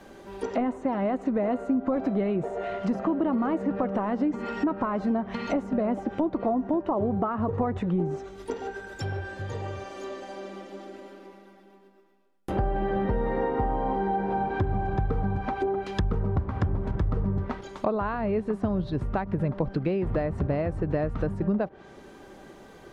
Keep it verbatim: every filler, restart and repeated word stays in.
Essa é a S B S em português. Descubra mais reportagens na página s b s ponto com ponto a u barra português. Olá, esses são os destaques em português da S B S desta segunda-feira.